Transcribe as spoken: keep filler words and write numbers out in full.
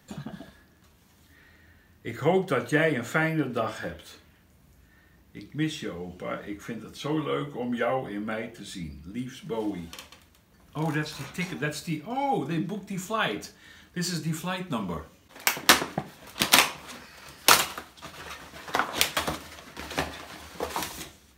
Ik hoop dat jij een fijne dag hebt. Ik mis je, opa. Ik vind het zo leuk om jou in mij te zien. Liefs, Bowie. Oh, that's the ticket. That's the... Oh, they booked the flight. This is the flight number.